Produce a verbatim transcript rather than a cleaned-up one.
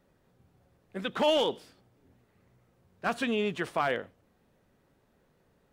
In the cold. That's when you need your fire.